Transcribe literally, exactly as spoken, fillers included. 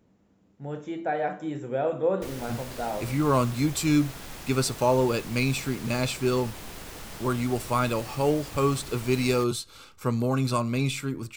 Mochi Taiyaki is well known in my hometown. If you are on YouTube, give us a follow at Main Street Nashville, where you will find a whole host of videos from Mornings on Main Street with